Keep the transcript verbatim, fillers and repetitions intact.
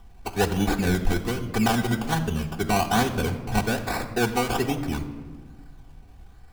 Revolutionary Poker demands an assassinate without either cover or Bolsheviki.